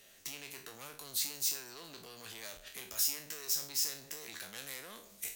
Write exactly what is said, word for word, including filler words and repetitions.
tiene que tomar conciencia de dónde podemos llegar. El paciente de San Vicente, el camionero,